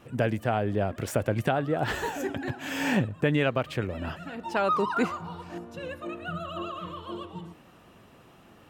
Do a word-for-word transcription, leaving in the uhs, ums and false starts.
dall'Italia, prestata all'Italia, Daniela Barcellona. Ciao a tutti.